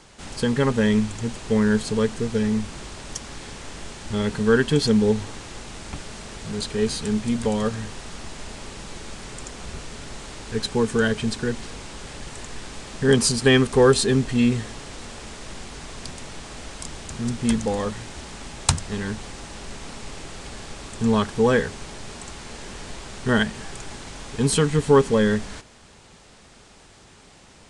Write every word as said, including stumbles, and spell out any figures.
Same kind of thing. Hit the pointer, select the thing, uh, convert it to a symbol. In this case, M P bar. Export for ActionScript. Your instance name, of course, M P M P bar. Enter. And lock the layer. Alright. Insert your fourth layer.